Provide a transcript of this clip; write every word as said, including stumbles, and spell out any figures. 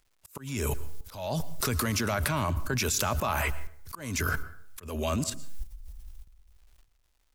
for you. Call, click Grainger dot com, or just stop by. Grainger, for the ones